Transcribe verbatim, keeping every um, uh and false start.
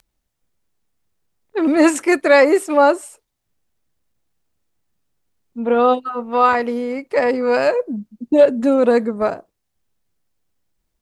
مسكت رئيس مصر. برافو عليك، ايوه. دورك بقى.